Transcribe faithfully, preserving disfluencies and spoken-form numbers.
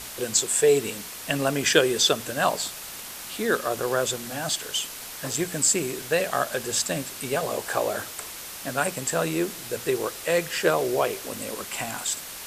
evidence of fading. And let me show you something else. Here are the resin masters. As you can see, they are a distinct yellow color. And I can tell you that they were eggshell white when they were cast.